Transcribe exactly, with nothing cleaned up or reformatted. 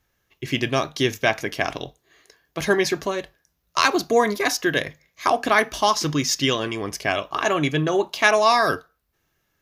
if he did not give back the cattle. But Hermes replied, "I was born yesterday. How could I possibly steal anyone's cattle? I don't even know what cattle are."